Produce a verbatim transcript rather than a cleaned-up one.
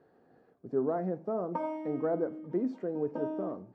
with your right hand thumb and grab that B string with your thumb.